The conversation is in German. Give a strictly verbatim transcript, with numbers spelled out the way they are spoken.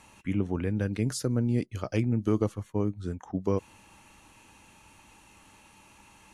Spiele, wo Länder in Gangstermanier ihre eigenen Bürger verfolgen, sind Kuba